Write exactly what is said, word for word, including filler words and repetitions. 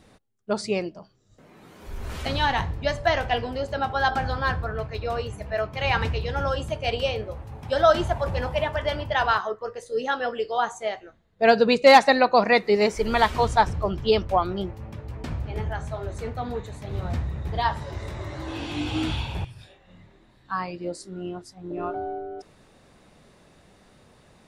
Lo siento. Señora, yo espero que algún día usted me pueda perdonar por lo que yo hice, pero créame que yo no lo hice queriendo. Yo lo hice porque no quería perder mi trabajo y porque su hija me obligó a hacerlo. Pero tuviste de hacer lo correcto y decirme las cosas con tiempo a mí. Tienes razón, lo siento mucho, señora. Gracias. Ay, Dios mío, Señor.